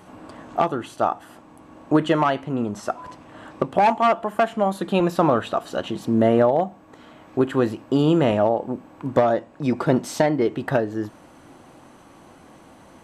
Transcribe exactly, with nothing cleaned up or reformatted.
other stuff, which in my opinion sucked. The Palm Pilot Professional also came with some other stuff, such as mail, which was email, but you couldn't send it because